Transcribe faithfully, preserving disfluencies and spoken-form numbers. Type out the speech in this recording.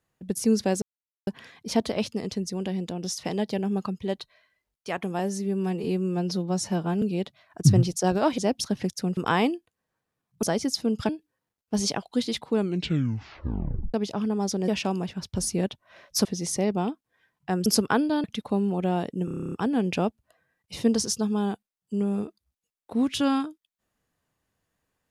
beziehungsweise ich hatte echt eine Intention dahinter und das verändert ja nochmal komplett die Art und Weise, wie man eben an sowas herangeht, als wenn ich jetzt sage, oh, Selbstreflexion zum einen und sei es jetzt für ein Brennen, was ich auch richtig cool am Interview, glaube ich, auch nochmal so eine, ja, schau mal, was passiert, so für sich selber. Ähm, und zum anderen Praktikum oder in einem anderen Job, ich finde, das ist nochmal eine gute